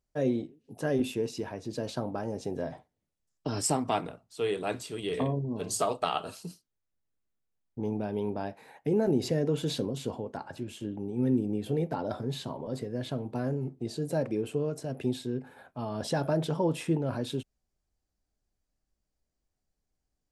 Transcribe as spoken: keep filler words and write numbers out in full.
在在学习还是在上班呀？现在？啊，上班了，所以篮球也很哦，少打了。明白明白。哎，那你现在都是什么时候打？就是你因为你你说你打的很少嘛，而且在上班，你是在比如说在平时啊、下班之后去呢，还是